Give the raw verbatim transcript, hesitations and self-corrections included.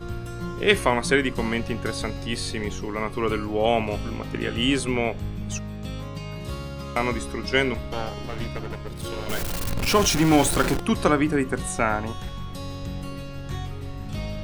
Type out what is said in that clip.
e fa una serie di commenti interessantissimi sulla natura dell'uomo, sul materialismo, su... stanno distruggendo la, la vita delle persone. Ciò ci dimostra che tutta la vita di Terzani